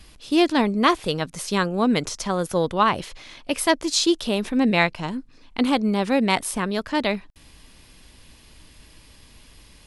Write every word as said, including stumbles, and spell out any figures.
He had learned nothing of this young woman to tell his old wife, except that she came from America and had never met Samuel Cutter.